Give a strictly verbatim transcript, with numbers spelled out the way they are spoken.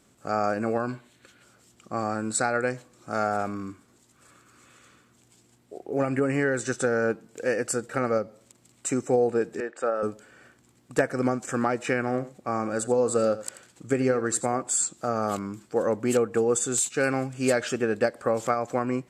uh, in Orem on Saturday. Um, what I'm doing here is just a, it's a kind of a twofold. It, it's a deck of the month for my channel, um, as well as a video response um, for Obito Duelist's channel. He actually did a deck profile for me